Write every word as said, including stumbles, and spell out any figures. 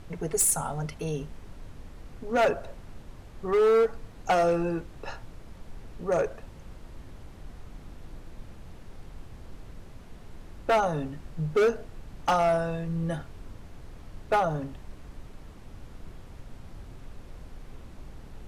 with a silent E. Rope. R-O-P. Rope. Bone. B-O-N. Bone.